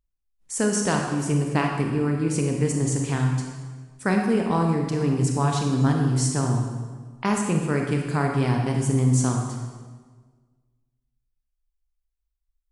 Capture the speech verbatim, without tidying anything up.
So stop using the fact that you are using a business account. Frankly, all you're doing is washing the money you stole. Asking for a gift card, yeah, that is an insult.